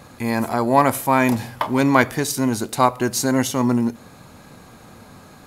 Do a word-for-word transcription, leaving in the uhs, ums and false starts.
And I want to find when my piston is at top dead center, so I'm going to